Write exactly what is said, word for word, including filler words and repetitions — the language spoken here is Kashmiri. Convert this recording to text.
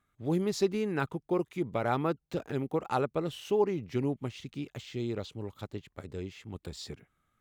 وُہِمہِ صٔدی نکھٕ کوٚرُکھ یہِ برآمد تہٕ أمۍ کوٚر الہٕ پلہٕ سورٕے جنوب مشرقی ایشیٲئی رسم الخطٕچ پیدٲئش مُتٲثِر۔